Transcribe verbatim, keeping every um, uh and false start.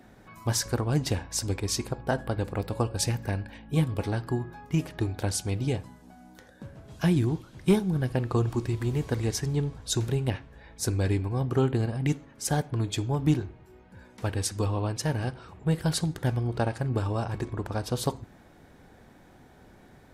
Masker wajah sebagai sikap taat pada protokol kesehatan yang berlaku di gedung Transmedia. Ayu yang mengenakan gaun putih mini terlihat senyum sumringah sembari mengobrol dengan Adit saat menuju mobil. Pada sebuah wawancara, Umi Kalsum pernah mengutarakan bahwa Adit merupakan sosok